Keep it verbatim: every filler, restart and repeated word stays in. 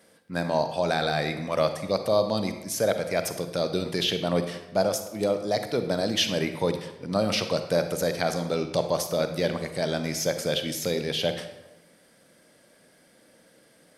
nem a haláláig maradt hivatalban. Itt szerepet játszhatott el a döntésében, hogy bár azt ugye a legtöbben elismerik, hogy nagyon sokat tett az egyházon belül tapasztalt gyermekek elleni szexuális visszaélések